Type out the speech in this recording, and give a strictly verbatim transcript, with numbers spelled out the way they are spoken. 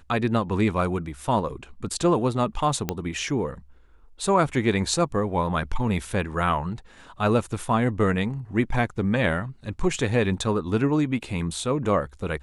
I did not believe I would be followed, but still it was not possible to be sure. So after getting supper while my pony fed round, I left the fire burning, repacked the mare, and pushed ahead until it literally became so dark that I